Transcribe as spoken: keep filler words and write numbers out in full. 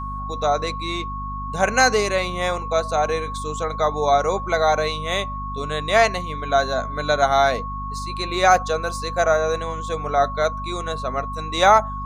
बता दें कि धरना दे रही हैं, उनका शारीरिक शोषण का वो आरोप लगा रही हैं, तो उन्हें न्याय नहीं मिला जा मिल रहा है। इसी के लिए आज चंद्रशेखर आजाद ने उनसे मुलाकात की, उन्हें समर्थन दिया